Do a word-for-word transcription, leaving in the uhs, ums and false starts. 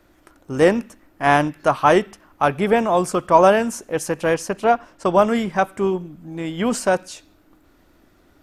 length and the height are given, also tolerance, etc., etc. So, when we have to use such